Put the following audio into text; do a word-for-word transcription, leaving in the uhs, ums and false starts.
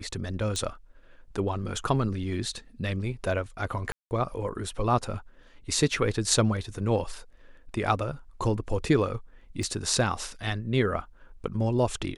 to Mendoza. The one most commonly used, namely that of Aconcagua or Uspallata, is situated some way to the north. The other, called the Portillo, is to the south and nearer, but more lofty